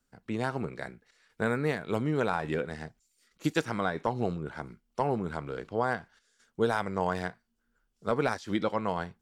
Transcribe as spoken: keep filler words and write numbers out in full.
ปีหน้าก็เหมือนกันดังนั้นเนี่ยเราไม่มีเวลาเยอะนะฮะคิดจะทำอะไรต้องลงมือทำต้องลงมือทำเลยเพราะว่าเวลามันน้อยฮะแล้วเวลาชีวิตเราก็น้อย